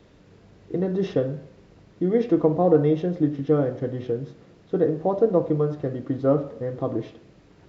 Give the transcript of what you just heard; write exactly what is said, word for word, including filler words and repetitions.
in addition he wished to compile the nation's literature and traditions so that important documents can be preserved and published